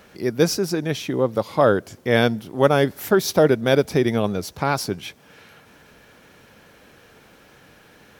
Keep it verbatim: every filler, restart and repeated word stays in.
This is an issue of the heart. And when I first started meditating on this passage,